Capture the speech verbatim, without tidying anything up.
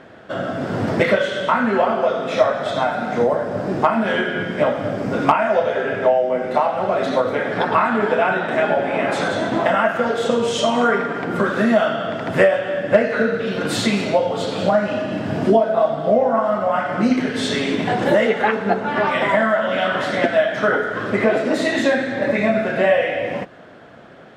Because I knew I wasn't the sharpest knife in the drawer. I knew, you know, that my elevator didn't go all the way to the top. Nobody's perfect. I knew that I didn't have all the answers. And I felt so sorry for them that they couldn't even see what was plain. What a moron like me could see, they couldn't inherently understand that truth. Because this isn't, at the end of the day,